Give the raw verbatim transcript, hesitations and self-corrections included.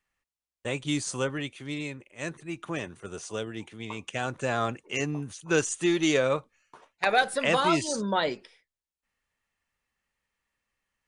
Thank you, celebrity comedian Anthony Quinn, for the Celebrity Comedian Countdown in the studio. How about some Anthony's... volume, Mike?